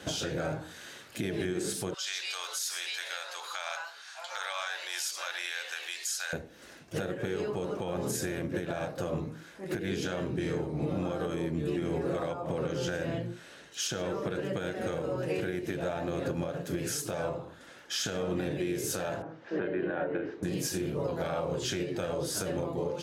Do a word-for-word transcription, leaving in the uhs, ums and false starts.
našega, ki je bil spočit od Svetega Duha, rojen iz Marije Device, trpel pod Poncijem Pilatom, križan bil, umrl in bil v grob položen, šel pred pekel, tretji dan od mrtvih stal, šel v nebesa, sedi na desnici Boga Očeta Vsemogočega.